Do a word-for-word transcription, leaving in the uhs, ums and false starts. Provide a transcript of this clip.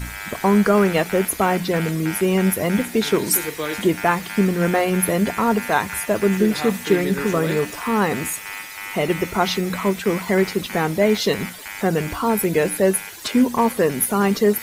for ongoing efforts by German museums and officials to give back human remains and artefacts that were looted during colonial times. Head of the Prussian Cultural Heritage Foundation, Hermann Pasinger, says too often scientists